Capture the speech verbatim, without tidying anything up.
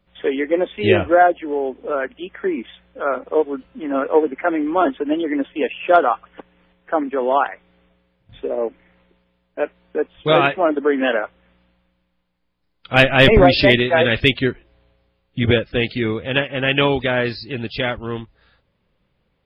So you're going to see yeah. a gradual uh, decrease uh, over, you know, over the coming months, and then you're going to see a shut-off come July. So that, that's, well, I just I, wanted to bring that up. I, I anyway, appreciate thanks, it, guys. And I think you're, you bet, thank you. And I, and I know, guys, in the chat room,